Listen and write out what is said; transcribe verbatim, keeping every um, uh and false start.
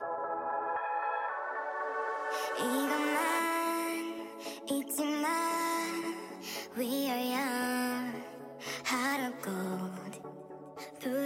이것만 잊지 마. We are young. 하루 꽃